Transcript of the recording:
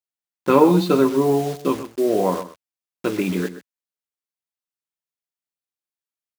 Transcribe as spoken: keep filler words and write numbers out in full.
Those are the rules of war, the leader.